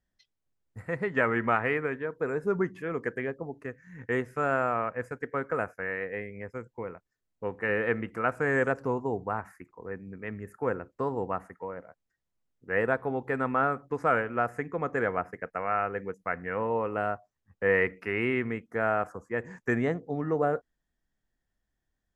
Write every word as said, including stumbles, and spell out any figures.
Ya me imagino yo, pero eso es muy chulo, que tenga como que esa, ese tipo de clase en esa escuela. Porque en mi clase era todo básico, en, en mi escuela todo básico era. Era como que nada más, tú sabes, las cinco materias básicas, estaba lengua española, eh, química, social, tenían un lugar,